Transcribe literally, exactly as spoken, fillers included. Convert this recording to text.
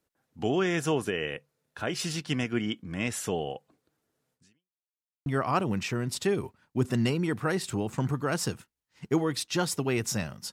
防衛増税開始時期めぐり迷走。Your auto insurance too, with the Name Your Price tool from Progressive. It works just the way it sounds.